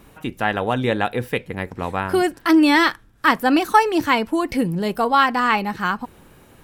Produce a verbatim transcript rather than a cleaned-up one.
จิตใจเราว่าเรียนแล้วเอฟเฟกต์ยังไงกับเราบ้างคืออันเนี้ยอาจจะไม่ค่อยมีใครพูดถึงเลยก็ว่าได้นะคะ